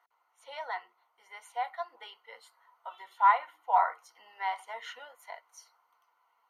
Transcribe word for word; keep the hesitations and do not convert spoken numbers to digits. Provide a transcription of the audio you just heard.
Salem is the second deepest of the five forts in Massachusetts.